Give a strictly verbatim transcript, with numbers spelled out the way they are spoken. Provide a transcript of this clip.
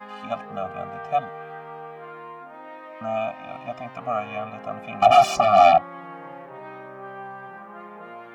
helt nödvändigt heller. Nej, jag tänkte bara ge en liten fingerläsning här.